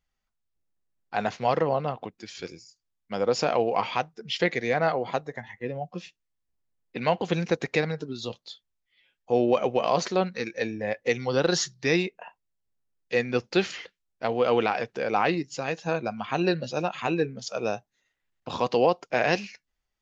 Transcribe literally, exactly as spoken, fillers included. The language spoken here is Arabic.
انا في مره وانا كنت في المدرسه او أو حد مش فاكر يعني انا او حد كان حكى لي موقف. الموقف اللي انت بتتكلم انت بالظبط. هو هو اصلا ال- ال- المدرس اتضايق ان الطفل او او الع- العيل ساعتها لما حل المساله حل المساله بخطوات اقل